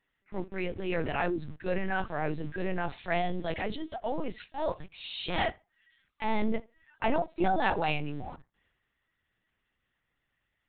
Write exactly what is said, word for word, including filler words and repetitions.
appropriately, or that I was good enough, or I was a good enough friend. Like, I just always felt like shit. And I don't feel that way anymore.